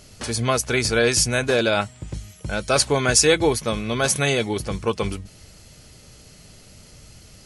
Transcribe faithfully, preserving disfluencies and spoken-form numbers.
Vismaz trīs reizes nedēļā. Tas, ko mēs iegūstam, nu mēs neiegūstam, protams,